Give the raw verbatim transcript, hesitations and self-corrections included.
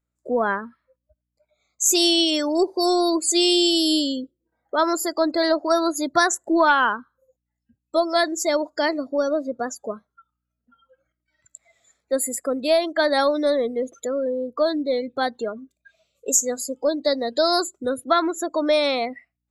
Cuá. Sí, uhu, sí. Vamos a encontrar los huevos de Pascua. Pónganse a buscar los huevos de Pascua. Los escondieron en cada uno de nuestro rincón del patio. Y si nos encuentran a todos, nos vamos a comer.